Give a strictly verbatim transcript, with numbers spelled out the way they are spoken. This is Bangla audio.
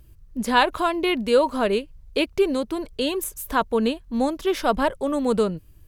ঝাড়খণ্ডের দেওঘরে একটি নতুন এইমস স্থাপনে মন্ত্রিসভার অনুমোদন